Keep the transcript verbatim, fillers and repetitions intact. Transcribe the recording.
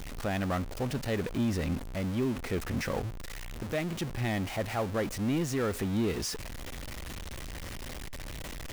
plan around quantitative easing and yield curve control, the Bank of Japan had held rates near zero for years.